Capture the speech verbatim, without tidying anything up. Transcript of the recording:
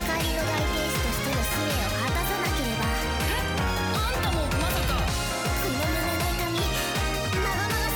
カイド大天使としての使命を果たさなければ。え、あんたもまさか。この胸の痛み、まがまが